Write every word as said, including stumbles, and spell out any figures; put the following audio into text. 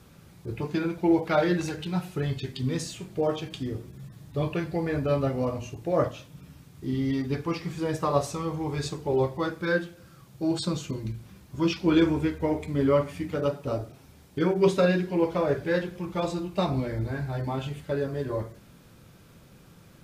Eu estou querendo colocar eles aqui na frente, aqui nesse suporte aqui, ó. Então eu estou encomendando agora um suporte e depois que eu fizer a instalação eu vou ver se eu coloco o iPad ou o Samsung. Vou escolher, vou ver qual que melhor que fica adaptado. Eu gostaria de colocar o iPad por causa do tamanho, né? A imagem ficaria melhor.